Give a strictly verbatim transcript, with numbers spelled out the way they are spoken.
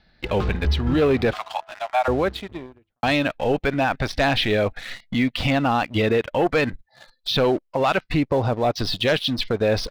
opened. It's really difficult. And no matter what you do to try and open that pistachio, you cannot get it open. So a lot of people have lots of suggestions for this.